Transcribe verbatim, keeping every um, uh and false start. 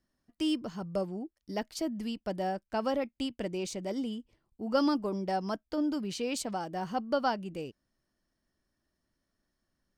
ರತೀಬ್ ಹಬ್ಬವು ಲಕ್ಷದ್ವೀಪದ ಕವರಟ್ಟಿ ಪ್ರದೇಶದಲ್ಲಿ ಉಗಮಗೊಂಡ ಮತ್ತೊಂದು ವಿಶೇಷವಾದ ಹಬ್ಬವಾಗಿದೆ.